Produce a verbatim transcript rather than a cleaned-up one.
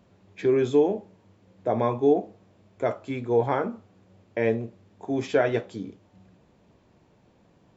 Chorizo, Tamago Kake Gohan and Kushiyaki